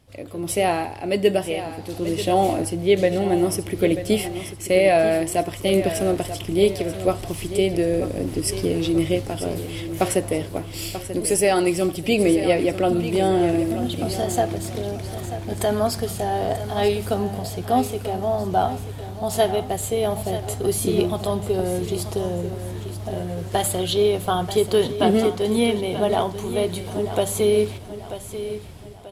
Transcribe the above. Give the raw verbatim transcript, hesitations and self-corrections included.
commencer à, à mettre des barrières en fait, autour des champs, euh, se dire ben non, maintenant c'est plus collectif, c'est, euh, ça appartient à une personne en particulier qui va pouvoir profiter de, de ce qui est généré par, euh, par cette terre. Quoi. Donc ça c'est un exemple typique, mais il y, y, y a plein d'autres biens. Euh, je pense à ça parce que notamment ce que ça a eu comme conséquence, c'est qu'avant bah, on savait passer en fait aussi en tant que juste euh, euh, passager, enfin piéton, pas mm-hmm. piétonnier, mais voilà on pouvait du coup passer, passer